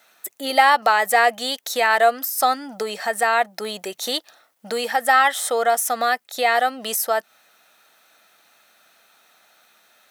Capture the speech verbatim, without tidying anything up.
इला बाजागी क्यारम सन् दुई हजार दुईदेखि दुई हजार सोह्रसम्म क्यारम विश्व